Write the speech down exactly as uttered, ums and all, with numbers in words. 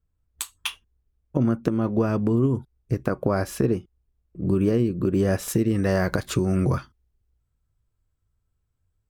Omutima gwa buru etakwatsire guri ahaiguru ya silinda ya kacungwa.